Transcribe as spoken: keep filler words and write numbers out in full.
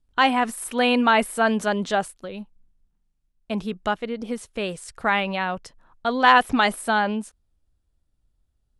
I have slain my sons unjustly." And he buffeted his face, crying out, "Alas, my sons!